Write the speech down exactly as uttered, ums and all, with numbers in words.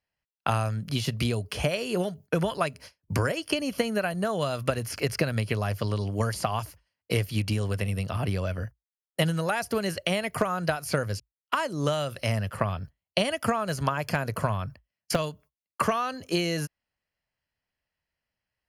Um, you should be okay. It won't it won't like break anything that I know of, but it's it's gonna make your life a little worse off if you deal with anything audio ever. And then the last one is Anacron dot service. I love Anacron. Anacron is my kind of cron. So cron is